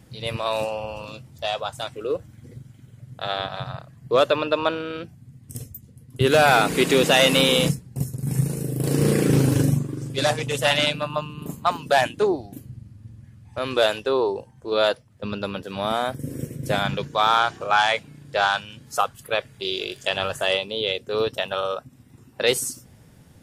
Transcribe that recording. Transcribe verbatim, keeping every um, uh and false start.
Ini mau saya pasang dulu. Uh, buat teman-teman, bila video saya ini bila video saya ini mem membantu membantu buat teman-teman semua, jangan lupa like dan subscribe di channel saya ini, yaitu channel Riz